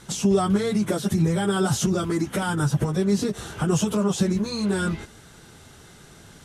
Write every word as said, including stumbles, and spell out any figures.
Sudamérica, si le gana a las sudamericanas, porque me dice, a nosotros nos eliminan.